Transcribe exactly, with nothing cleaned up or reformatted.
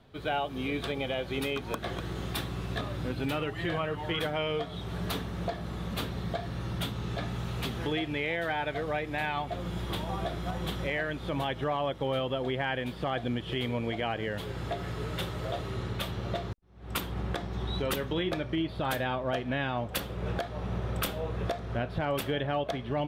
Goes out and using it as he needs it. There's another two hundred feet of hose. He's bleeding the air out of it right now. Air and some hydraulic oil that we had inside the machine when we got here. So they're bleeding the B side out right now. That's how a good healthy drum